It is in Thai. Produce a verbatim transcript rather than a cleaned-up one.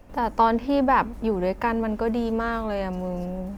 แต่ตอนที่แบบอยู่ด้วยกันมันก็ดีมากเลยอะมึง